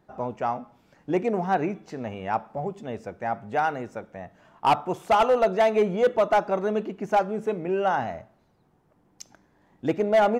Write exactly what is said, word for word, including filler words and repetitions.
पहुंचाऊं, लेकिन वहां रीच नहीं है, आप पहुंच नहीं सकते, आप जा नहीं सकते हैं। आपको सालों लग जाएंगे ये पता करने में कि किस आदमी से मिलना है। लेकिन मैं अमित